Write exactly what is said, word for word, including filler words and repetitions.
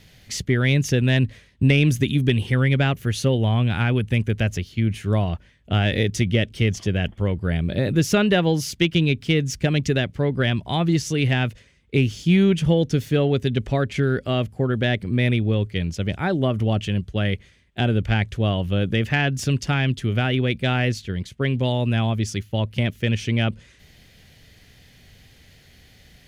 experience, and then names that you've been hearing about for so long, I would think that that's a huge draw uh, to get kids to that program. Uh, the Sun Devils, speaking of kids coming to that program, obviously have a huge hole to fill with the departure of quarterback Manny Wilkins. I mean, I loved watching him play out of the Pac twelve. Uh, they've had some time to evaluate guys during spring ball. Now, obviously, fall camp finishing up.